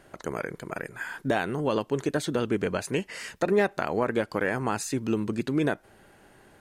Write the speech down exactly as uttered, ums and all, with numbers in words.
kemarin-kemarin. Dan walaupun kita sudah lebih bebas nih, ternyata warga Korea masih belum begitu minat